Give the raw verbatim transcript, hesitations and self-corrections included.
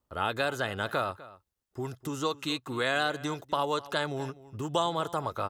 रागार जायनाका, पूण तुजो केक वेळार दिवंक पावत काय म्हूण दुबाव मारता म्हाका.